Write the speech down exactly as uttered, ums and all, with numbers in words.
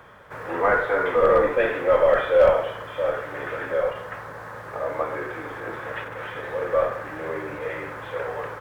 You might send, uh, we're thinking of ourselves, besides from anybody else. Uh, Monday or Tuesday. What about renewing the aid and so on?